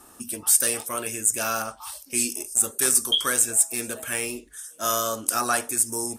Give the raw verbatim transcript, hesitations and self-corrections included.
He can stay in front of his guy. He is a physical presence in the paint. Um, I like this move